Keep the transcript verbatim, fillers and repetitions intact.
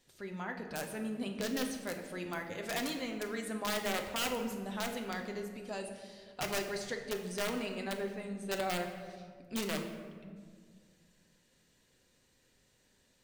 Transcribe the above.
free market does. I mean, thank goodness for the free market. If anything, the reason why there are problems in the housing market is because of like restrictive zoning and other things that are, you know,